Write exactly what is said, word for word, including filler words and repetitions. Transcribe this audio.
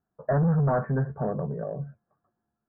n homogeneous polynomials